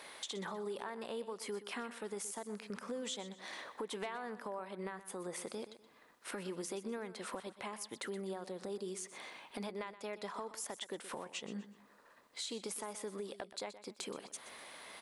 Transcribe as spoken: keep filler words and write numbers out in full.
and wholly unable to account for this sudden conclusion, which Valancourt had not solicited, for he was ignorant of what had passed between the elder ladies, and had not dared to hope such good fortune. She decisively objected to it,